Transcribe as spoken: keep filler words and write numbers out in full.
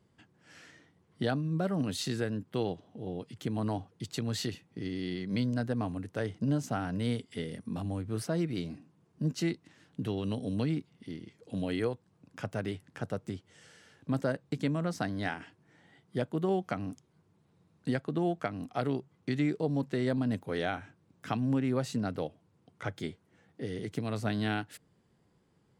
やんばるの自然と生き物一虫、えー、みんなで守りたい皆さんに、えー、守りぶさいびんんちどうの思い、えー、思いを語り語ってまた池村さんや躍動感躍動感あるゆりおもて山猫や冠和紙など書き、えー、池村さんや